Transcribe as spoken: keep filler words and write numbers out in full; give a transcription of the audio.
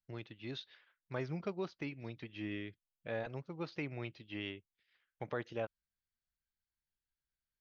muito disso, mas nunca gostei muito de, é, nunca gostei muito de compartilhar